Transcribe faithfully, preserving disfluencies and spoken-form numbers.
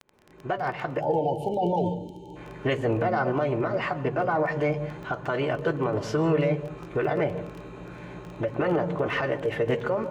بلع الحبة أول ما وصلنا المي، لازم بلع المي مع الحبة بلعة وحدة. هالطريقة بتضمن السهولة والأمان. بتمنى تكون حلقة افادتكم.